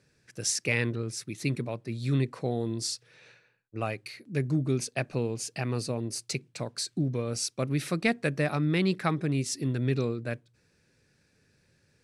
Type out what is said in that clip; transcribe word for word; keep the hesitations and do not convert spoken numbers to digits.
the scandals. We think about the unicorns like the Googles, Apples, Amazons, TikToks, Ubers. But we forget that there are many companies in the middle that